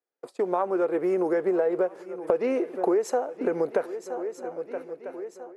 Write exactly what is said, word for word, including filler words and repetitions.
نفسي ومعاه مدربين وجايبين لعيبه، فدي كويسه للمنتخب.